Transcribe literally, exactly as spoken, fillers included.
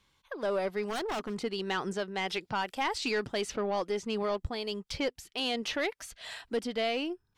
Hello, everyone. Welcome to the Mountains of Magic podcast, your place for Walt Disney World planning tips and tricks. But today,